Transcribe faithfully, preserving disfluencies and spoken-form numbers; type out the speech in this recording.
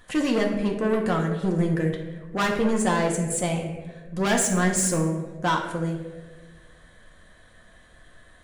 After the young people were gone, he lingered, wiping his eyes and saying, "Bless my soul," thoughtfully.